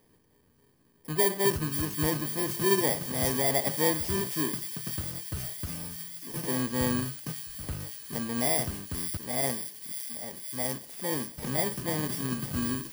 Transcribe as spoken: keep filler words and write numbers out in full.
Because this is just made the first video, now that I've heard teachers. Brings in number nine. Nine. Nine. Nine thing. The next thing is